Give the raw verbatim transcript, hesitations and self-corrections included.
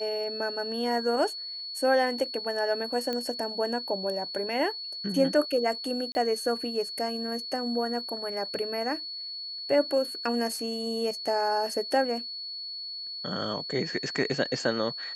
Mamma Mía dos, solamente que, bueno, a lo mejor esa no está tan buena como la primera. Ujú. Siento que la química de Sophie y Sky no es tan buena como en la primera, pero pues aún así está aceptable. Ah, ok, es que, es que esa, esa no,